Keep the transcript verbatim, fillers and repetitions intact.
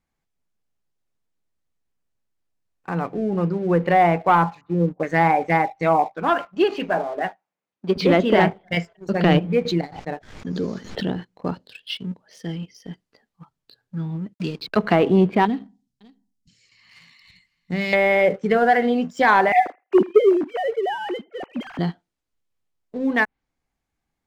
Allora, uno, due, tre, quattro, cinque, sei, sette, otto, nove, dieci parole. dieci lettere? lettere scusami, ok. dieci lettere. due, tre, quattro, cinque, sei, sette, otto, nove, dieci. Ok, iniziale? Eh, ti devo dare l'iniziale? Una